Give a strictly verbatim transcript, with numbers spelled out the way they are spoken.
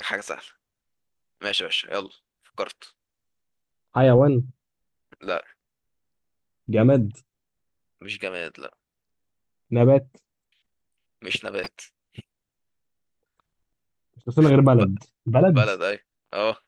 حاجة سهلة. ماشي يا باشا، يلا. فكرت. حيوان. لا. جماد. مش جماد، لا. نبات. مش نبات. مش وصلنا غير ب- بلد بلد. بلد، أي. اه.